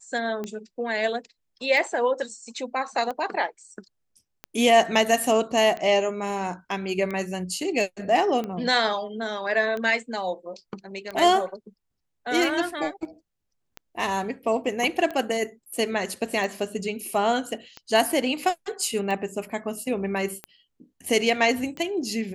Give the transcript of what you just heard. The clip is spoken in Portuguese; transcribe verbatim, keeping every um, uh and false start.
ação junto com ela, e essa outra se sentiu passada para trás. E a- mas essa outra era uma amiga mais antiga dela ou não? Não, não, era mais nova, amiga mais Ah, nova. e não Aham. ficou. Ah, me poupe, nem pra poder ser mais, tipo assim, ah, se fosse de infância, já seria infantil, né? A pessoa ficar com ciúme, mas seria mais entendível.